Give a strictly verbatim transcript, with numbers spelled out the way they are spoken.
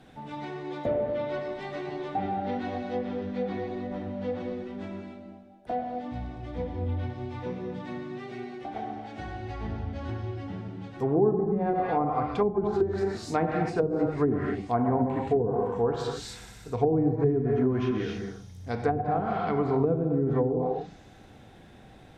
The war began on October sixth, nineteen seventy-three, on Yom Kippur, of course, the holiest day of the Jewish year. At that time, I was eleven years old.